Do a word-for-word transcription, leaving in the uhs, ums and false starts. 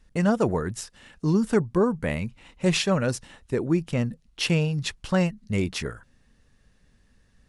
In other words, Luther Burbank has shown us that we can change plant nature.